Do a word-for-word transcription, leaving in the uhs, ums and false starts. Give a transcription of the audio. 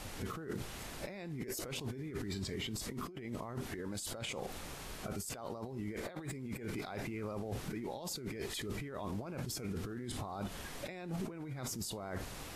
the crew. And you get special video presentations, including our Beer Mist Special. At the Scout level, you get everything you get at the I P A level, but you also get to appear on one episode of the Brew News Pod, and when we have some swag,